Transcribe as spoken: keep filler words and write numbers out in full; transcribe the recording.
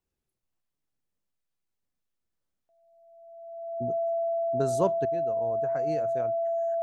ب- بالظبط كده، اه دي حقيقة فعلا.